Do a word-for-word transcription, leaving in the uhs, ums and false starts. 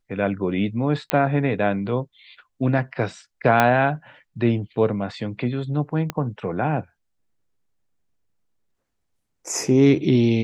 El algoritmo está generando una cascada de información que ellos no pueden controlar. Sí,